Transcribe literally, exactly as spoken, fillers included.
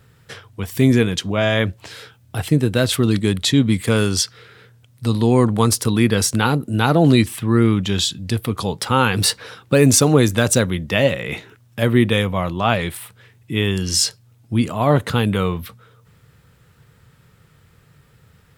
with things in its way, I think that that's really good too, because the Lord wants to lead us not not only through just difficult times, but in some ways that's every day. Every day of our life is we are kind of